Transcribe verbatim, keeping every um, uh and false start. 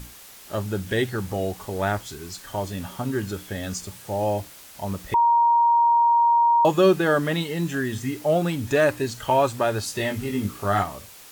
of the Baker Bowl collapses, causing hundreds of fans to fall on the pavement. Although there are many injuries, the only death is caused by the stampeding crowd.